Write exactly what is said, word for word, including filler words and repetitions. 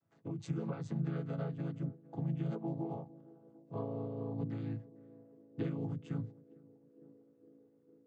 뭐 지금 말씀드려야 되나 제가 좀 고민 좀 해보고 어 내일 내일 오후쯤